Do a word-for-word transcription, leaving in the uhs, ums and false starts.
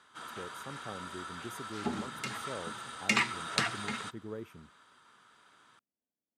Experts sometimes even disagree amongst themselves as to an optimal configuration.